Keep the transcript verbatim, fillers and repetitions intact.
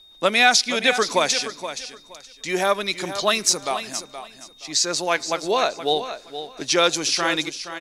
Let me ask you a different question. Do you have any complaints about him? She says, well, like, like what? Well, the judge was trying to get